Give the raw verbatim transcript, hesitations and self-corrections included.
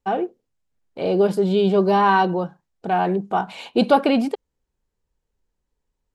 sabe? É, gosta de jogar água pra limpar. E tu acredita